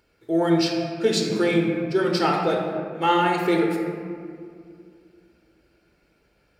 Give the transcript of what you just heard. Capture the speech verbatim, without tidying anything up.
Orange, cookies and cream, German chocolate, my favorite